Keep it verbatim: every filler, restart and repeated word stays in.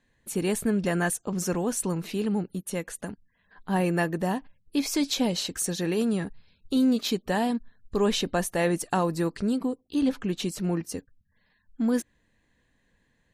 интересным для нас взрослым фильмам и текстам. А иногда, и все чаще, к сожалению, и не читаем, проще поставить аудиокнигу или включить мультик. Мы